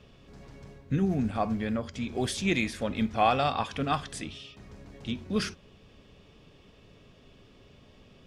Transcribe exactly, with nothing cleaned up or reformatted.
Nun haben wir noch die Osiris von Impala achtundachtzig. Die Ursprung